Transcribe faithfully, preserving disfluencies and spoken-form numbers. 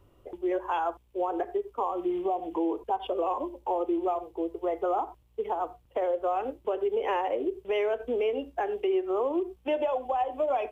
We'll have one that is called the rum goat dash along or the rum goat regular. We have tarragon, body in the eye, various mints and basils. There'll be a wide variety